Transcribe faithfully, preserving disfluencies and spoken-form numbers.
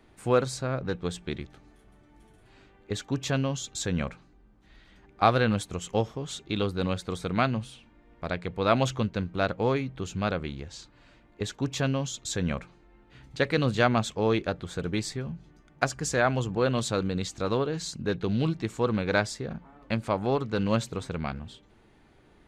fuerza de tu Espíritu. Escúchanos, Señor. Abre nuestros ojos y los de nuestros hermanos, para que podamos contemplar hoy tus maravillas. Escúchanos, Señor. Ya que nos llamas hoy a tu servicio, haz que seamos buenos administradores de tu multiforme gracia en favor de nuestros hermanos.